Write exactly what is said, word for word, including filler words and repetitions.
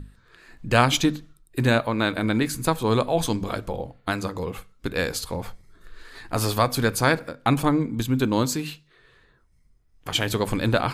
Da steht in der, an der nächsten Zapfsäule auch so ein Breitbau Einser Golf mit R S drauf. Also es war zu der Zeit, Anfang bis Mitte neunzig, wahrscheinlich sogar von Ende